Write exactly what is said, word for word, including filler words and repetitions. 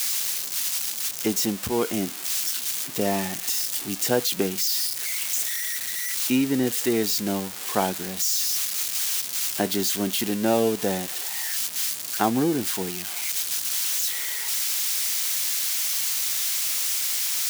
it's important that we touch base, even if there's no progress. I just want you to know that I'm rooting for you.